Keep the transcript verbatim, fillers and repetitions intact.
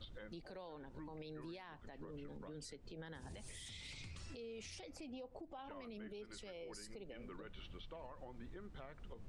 di cronaca come inviata di un, di un settimanale, e scelsi di occuparmene invece scrivendo.